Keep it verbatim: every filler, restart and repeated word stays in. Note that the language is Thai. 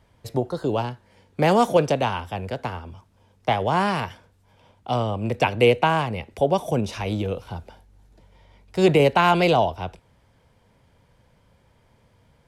Facebook ก็คือว่าแม้ว่าคนจะด่ากันก็ตามแต่ว่าเอ่อจาก data เนี่ยพบว่าคนใช้เยอะครับคือ data ไม่หลอกครับ